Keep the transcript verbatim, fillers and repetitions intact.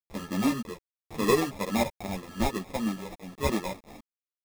Constantemente se debe informar al alumnado y familias en claridad